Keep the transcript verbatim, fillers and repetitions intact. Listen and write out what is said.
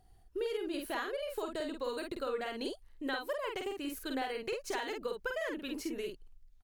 మీరు మీ ఫ్యామిలీ ఫోటోలు పోగొట్టుకోవడాన్ని నవ్వులాటగా తీసుకున్నారంటే చాలా గొప్పగా అనిపించింది.